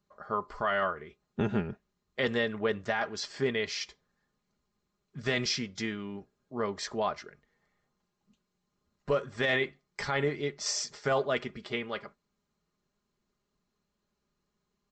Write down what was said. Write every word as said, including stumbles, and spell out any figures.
her priority. Mm-hmm. And then when that was finished, then she'd do Rogue Squadron. But then it kind of, it felt like it became like a